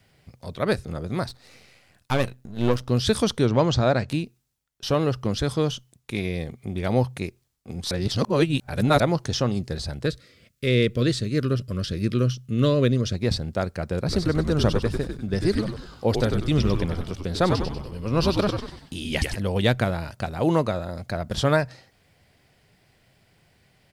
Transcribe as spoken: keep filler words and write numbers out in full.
otra vez, una vez más. A ver, los consejos que os vamos a dar aquí son los consejos que, digamos que, hoy arrendamos que son interesantes. Eh, podéis seguirlos o no seguirlos, no venimos aquí a sentar cátedra, simplemente nos apetece decirlo, os transmitimos lo que nosotros pensamos, como lo vemos nosotros, y ya está. Luego ya cada, cada uno, cada, cada persona